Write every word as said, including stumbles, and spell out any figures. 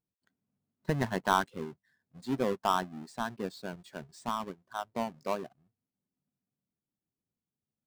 聽日係假期，唔知道大嶼山嘅上長沙泳灘多唔多人？